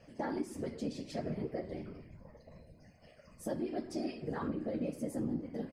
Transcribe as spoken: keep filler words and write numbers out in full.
चालीस बच्चे शिक्षा ग्रहण कर रहे हैं। सभी बच्चे ग्रामीण परिवेश से संबंधित